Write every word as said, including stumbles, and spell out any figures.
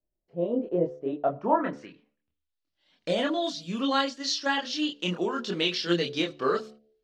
contained in a state of dormancy. Animals utilize this strategy in order to make sure they give birth